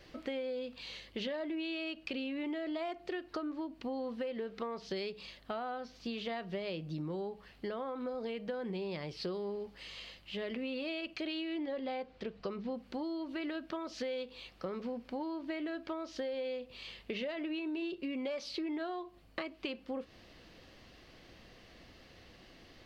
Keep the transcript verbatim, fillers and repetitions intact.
Je lui écris une lettre comme vous pouvez le penser. Oh, si j'avais dix mots, l'on m'aurait donné un seau. Je lui écris une lettre comme vous pouvez le penser, comme vous pouvez le penser. Je lui mis une S, une O, un T pour